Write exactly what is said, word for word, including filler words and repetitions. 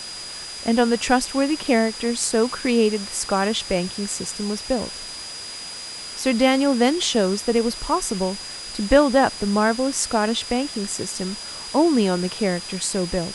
and on the trustworthy character so created the Scottish banking system was built. Sir Daniel then shows that it was possible to build up the marvelous Scottish banking system only on the character so built.